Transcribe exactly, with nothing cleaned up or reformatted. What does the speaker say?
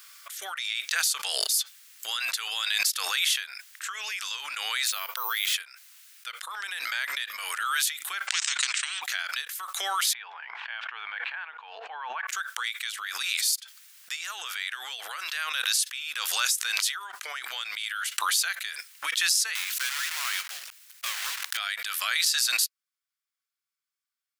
forty-eight decibels. one-to-one installation. Truly low-noise operation. The permanent magnet motor is equipped with a control cabinet for core sealing after the mechanical or electric brake is released. The elevator will run down at a speed of less than zero point one meters per second, which is safe and reliable. A rope guide device is installed.